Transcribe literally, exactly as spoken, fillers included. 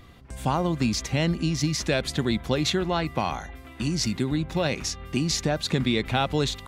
Follow these ten easy steps to replace your light bar. Easy to replace. These steps can be accomplished